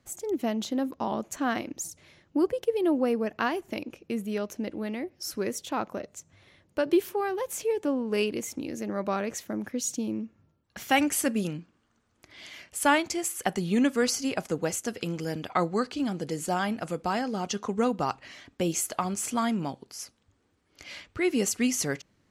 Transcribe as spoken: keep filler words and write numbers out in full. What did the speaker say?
best invention of all times. We'll be giving away what I think is the ultimate winner, Swiss chocolate. But before, let's hear the latest news in robotics from Christine. Thanks, Sabine. Scientists at the University of the West of England are working on the design of a biological robot based on slime molds. Previous research